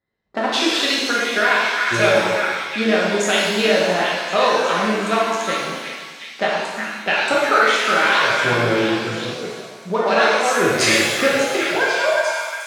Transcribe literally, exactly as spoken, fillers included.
That's your shitty first draft. Yeah. So, you know, this idea that, oh, I'm exhausting, that's, that's a first draft. What else? What else?